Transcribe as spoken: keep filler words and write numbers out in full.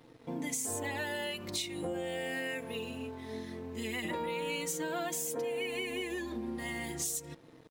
The sanctuary, there is a stillness.